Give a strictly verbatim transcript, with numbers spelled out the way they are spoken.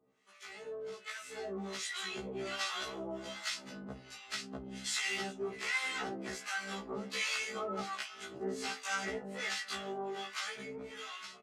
Sigo bien estando contigo, desaparecer todo lo malo.